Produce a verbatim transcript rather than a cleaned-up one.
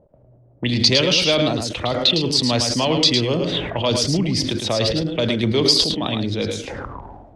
Militärisch werden als Tragtiere zumeist Maultiere, auch als Mulis bezeichnet, bei den Gebirgstruppen eingesetzt.